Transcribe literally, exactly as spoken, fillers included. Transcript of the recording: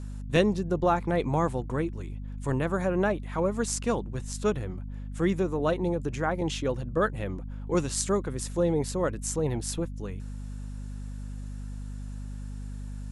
Then did the Black Knight marvel greatly, for never had a knight, however skilled, withstood him, for either the lightning of the dragon's shield had burnt him, or the stroke of his flaming sword had slain him swiftly.